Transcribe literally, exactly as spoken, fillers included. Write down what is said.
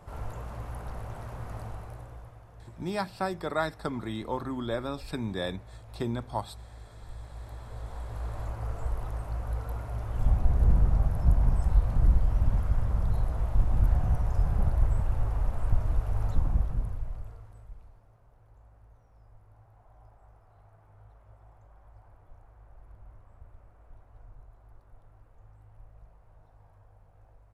Ni allai gyrraedd Cymru o rywle fel Llundain cyn y post.